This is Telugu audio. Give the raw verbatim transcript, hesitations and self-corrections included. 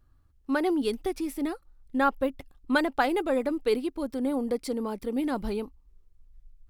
మనం ఎంత చేసినా, నా పెట్ మన పైన పడటం పెరిగిపోతూనే ఉండొచ్చని మాత్రమే నా భయం.